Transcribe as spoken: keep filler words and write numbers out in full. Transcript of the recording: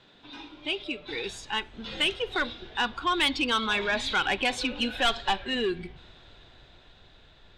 Thank you, Bruce. I, thank you for uh, commenting on my restaurant. I guess you, you felt a hoog.